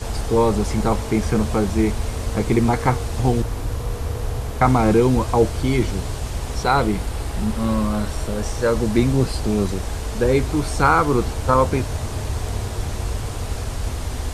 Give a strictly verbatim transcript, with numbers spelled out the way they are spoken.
gostosa, assim, tava pensando fazer aquele macarrão camarão ao queijo, sabe? Nossa, vai ser algo bem gostoso. Daí pro sábado, tava pensando